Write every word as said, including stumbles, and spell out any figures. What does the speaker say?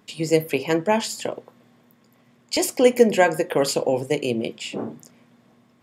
using freehand brush stroke. Just click and drag the cursor over the image.